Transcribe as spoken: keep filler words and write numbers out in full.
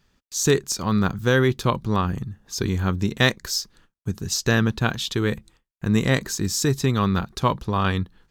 sits on that very top line. So you have the X with the stem attached to it, and the X is sitting on that top line